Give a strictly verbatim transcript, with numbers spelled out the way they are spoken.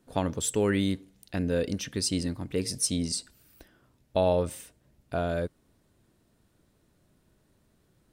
carnivore story and the intricacies and complexities of uh,